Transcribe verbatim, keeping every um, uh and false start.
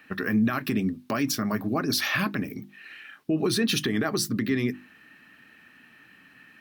and not getting bites. I'm like, what is happening? Well, what was interesting, and that was the beginning.